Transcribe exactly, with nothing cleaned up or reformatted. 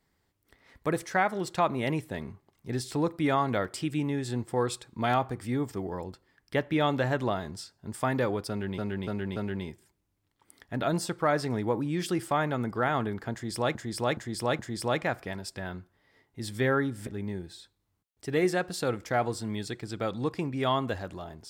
But if travel has taught me anything, it is to look beyond our T V news-enforced, myopic view of the world, get beyond the headlines, and find out what's underneath, underneath, underneath, underneath. And unsurprisingly, what we usually find on the ground in countries like countries like countries like countries like Afghanistan is very, very news. Today's episode of Travels in Music is about looking beyond the headlines